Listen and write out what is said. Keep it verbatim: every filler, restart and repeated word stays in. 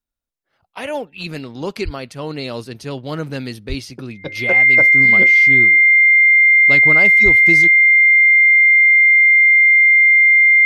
I don't even look at my toenails until one of them is basically jabbing through my shoe. Like when I feel physical